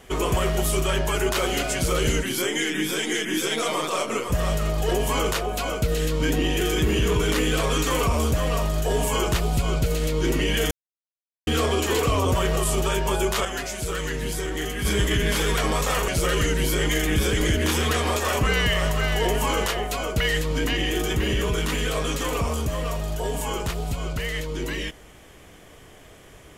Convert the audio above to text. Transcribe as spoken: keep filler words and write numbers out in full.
Pour ce die pas de cailloux, tu sailles, lui zingue, lui zingue, lui zingue à ma table. On veut des milliers, des millions, des milliards de dollars. On veut des milliers, des milliards de dollars. Pour ce die pas de cailloux, tu sailles, lui zingue, lui zingue, lui zingue à ma table. Tu sailles, lui zingue, lui zingue, lui zingue à ma table. On veut des milliers, des millions, des milliards de dollars. On veut